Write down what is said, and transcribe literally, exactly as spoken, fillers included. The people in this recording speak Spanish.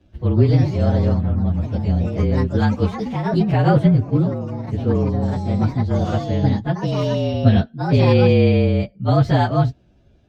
Por Williams y ahora lleva unas notificaciones de blancos y cagados en el culo. Eso es más cansado de Russell. Bueno, eh, vamos a... Vamos